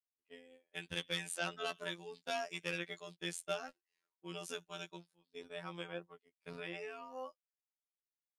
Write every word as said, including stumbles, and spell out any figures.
Que entre pensando la pregunta y tener que contestar, uno se puede confundir. Déjame ver porque creo